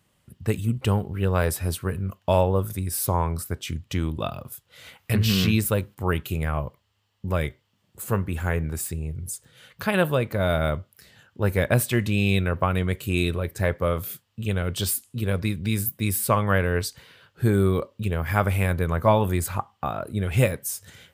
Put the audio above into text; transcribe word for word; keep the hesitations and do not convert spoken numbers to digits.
that you don't realize has written all of these songs that you do love. And mm-hmm. she's like breaking out like from behind the scenes, kind of like a like a Esther Dean or Bonnie McKee like type of, you know, just, you know, the, these these songwriters who, you know, have a hand in like all of these uh, you know, hits.